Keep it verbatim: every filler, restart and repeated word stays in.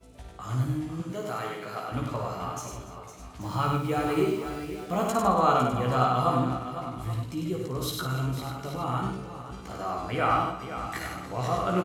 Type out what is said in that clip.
आनन्ददायकः अनुभवः आसीत्। महाविद्यालये प्रथमवारं यदा अहं वृत्तीयपुरस्कारं प्राप्तवान् तदा मया गर्वः अनुभूतः।